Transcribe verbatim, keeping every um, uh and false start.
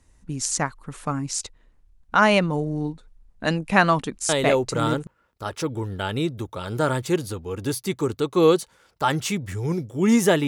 be sacrificed. I am old and cannot expect to उपरांत ताच्या गुंडांनी दुकानदारांचेर जबरदस्ती करतकच तांची भिवन गुळी जाली.